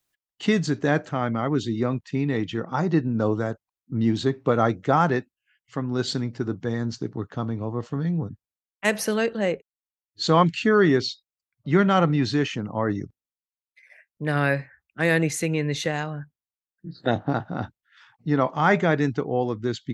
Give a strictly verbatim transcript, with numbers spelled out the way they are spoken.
Kids at that time, I was a young teenager, I didn't know that music, but I got it from listening to the bands that were coming over from England. Absolutely. So I'm curious, you're not a musician, are you? No, I only sing in the shower. You know, I got into all of this